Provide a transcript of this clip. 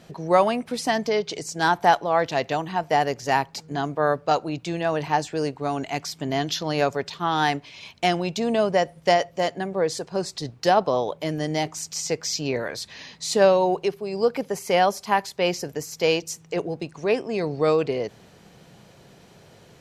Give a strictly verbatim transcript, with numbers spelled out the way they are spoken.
growing percentage. It's not that large. I don't have that exact number, but we do know it has really grown exponentially over time. And we do know that that, that number is supposed to double in the next six years. So if we look at the sales tax base of the states, it will be greatly eroded.